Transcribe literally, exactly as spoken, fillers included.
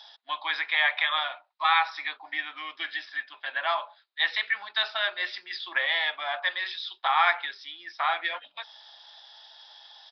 uma coisa que é aquela clássica comida do, do Distrito Federal, é sempre muito essa, esse mistureba, até mesmo de sotaque, assim, sabe? É uma coisa